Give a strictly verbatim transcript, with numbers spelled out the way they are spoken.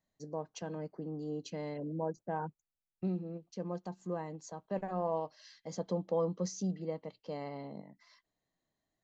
sbocciano e quindi c'è molta, mhm, c'è molta affluenza, però è stato un po' impossibile perché